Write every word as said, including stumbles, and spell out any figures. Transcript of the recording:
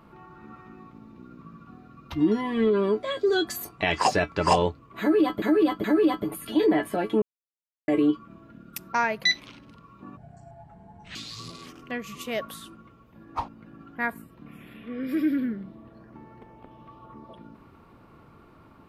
Mmm, that looks acceptable. Hurry up, hurry up, hurry up and scan that so I can get ready. I can. There's your chips. Half.